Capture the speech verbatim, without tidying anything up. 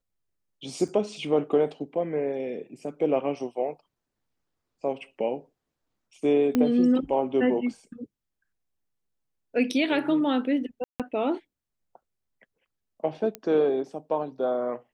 Je sais pas si tu vas le connaître ou pas, mais il s'appelle La Rage au ventre, Southpaw. C'est un film qui Non, parle de pas du boxe. tout. Ok, raconte-moi un peu de quoi ça parle. En fait, euh, ça parle d'un